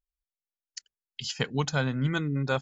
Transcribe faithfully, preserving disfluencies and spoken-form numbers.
Ich verurteile niemanden dafür